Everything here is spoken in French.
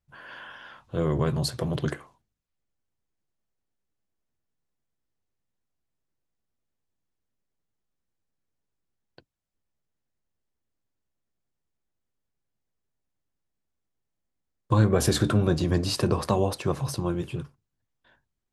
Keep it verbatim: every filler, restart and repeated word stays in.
Euh, ouais, non, c'est pas mon truc. Ouais, bah c'est ce que tout le monde m'a dit. Il m'a dit si t'adores Star Wars, tu vas forcément aimer Dune.